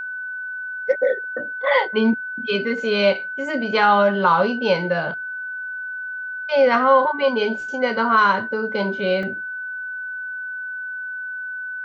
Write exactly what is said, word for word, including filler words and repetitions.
林俊杰这些就是比较老一点的。对，然后后面年轻的的话都感觉